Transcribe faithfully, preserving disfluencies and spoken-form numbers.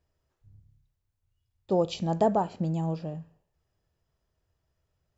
Точно, добавь меня уже.